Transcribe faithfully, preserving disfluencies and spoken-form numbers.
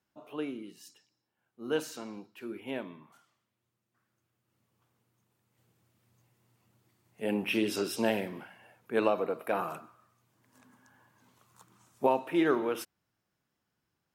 pleased, listen to him. In Jesus' name, beloved of God. While Peter was